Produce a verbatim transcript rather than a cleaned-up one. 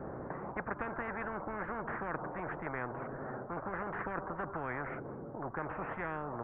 E, portanto, tem havido um conjunto forte de investimentos, um conjunto forte de apoios no campo social,